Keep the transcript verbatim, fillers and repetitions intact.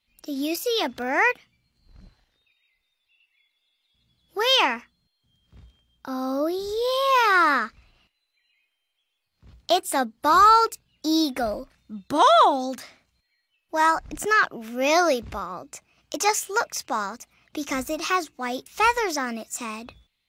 Do you see a bird? Where? Oh, yeah. It's a bald eagle. Bald? Well, it's not really bald. It just looks bald because it has white feathers on its head.